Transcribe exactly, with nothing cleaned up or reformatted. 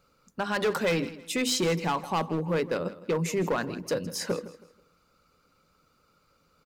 那他就可以去协调跨部会的永续管理政策。